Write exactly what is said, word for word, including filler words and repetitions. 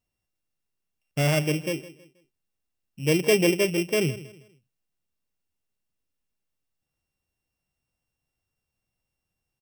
हाँ हाँ बिल्कुल बिल्कुल बिल्कुल बिल्कुल।